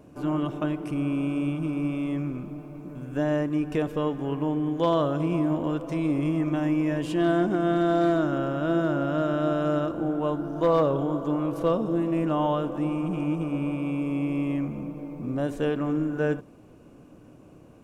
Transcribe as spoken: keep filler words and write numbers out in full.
الحكيم ذلك فضل الله يؤتيه من يشاء والله ذو الفضل العظيم مثل الذين